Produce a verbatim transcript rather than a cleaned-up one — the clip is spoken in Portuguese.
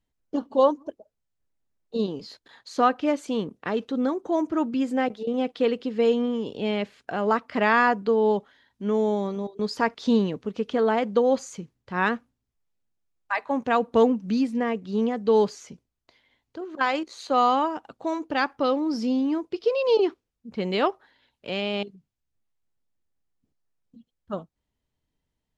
Tu compra isso. Só que assim, aí tu não compra o bisnaguinha, aquele que vem é, f- ah, lacrado no, no, no saquinho, porque aquele lá é doce, tá? Vai comprar o pão bisnaguinha doce. Tu vai só comprar pãozinho pequenininho, entendeu? É, pão.